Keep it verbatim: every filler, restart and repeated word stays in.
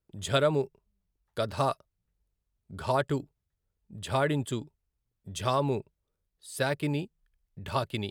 ఝరము, కధ, ఘాటు, ఝాడించు, ఝాము, శాకిని, ఢాకిని.